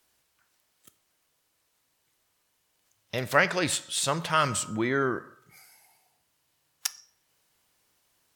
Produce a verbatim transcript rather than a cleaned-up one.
And frankly, sometimes we're